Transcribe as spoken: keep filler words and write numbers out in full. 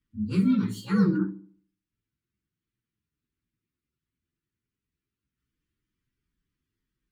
Es demasiado, ¿no?